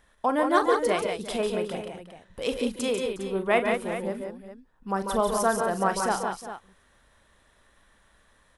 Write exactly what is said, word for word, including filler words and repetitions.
On another day he came again, but if he did, we were ready for him, my twelve sons and myself.